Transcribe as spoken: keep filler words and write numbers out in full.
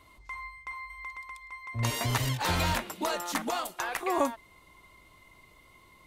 I got what you want.